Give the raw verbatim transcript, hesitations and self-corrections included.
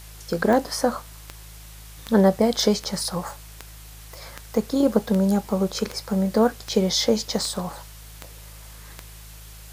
градусах на пять-шесть часов. Такие вот у меня получились помидорки через шесть часов.